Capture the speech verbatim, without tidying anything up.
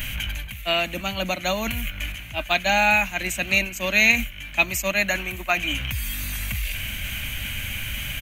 uh, demang lebar daun uh, pada hari Senin sore, Kamis sore, dan Minggu pagi.